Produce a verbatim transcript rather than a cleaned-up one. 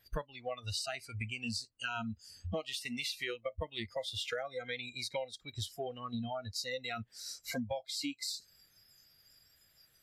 probably one of the safer beginners, um, not just in this field, but probably across Australia. I mean, he, he's gone as quick as four ninety-nine at Sandown from box six.